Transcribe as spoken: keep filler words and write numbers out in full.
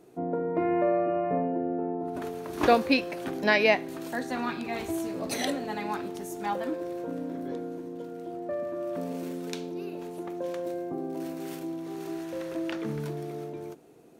Don't peek. Not yet. First, I want you guys to open them, and then I want you to smell them.